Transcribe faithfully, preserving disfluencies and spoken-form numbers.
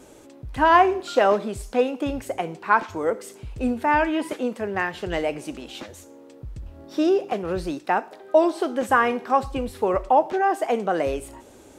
Time show his paintings and patchworks in various international exhibitions. He and Rosita also designed costumes for operas and ballets,